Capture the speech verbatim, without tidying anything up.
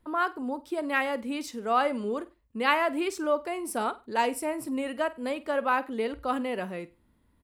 क मुख्य न्यायाधीश रॉय मूर न्यायाधीश लोकनिसँ लाइसेंस निर्गत नहि करबाक लेल कहने रहथि।